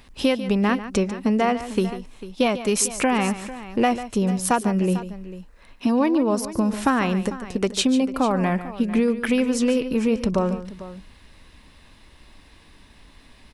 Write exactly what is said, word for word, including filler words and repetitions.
He had been active and healthy, yet his strength left him suddenly. And when he was confined to the chimney corner, he grew grievously irritable.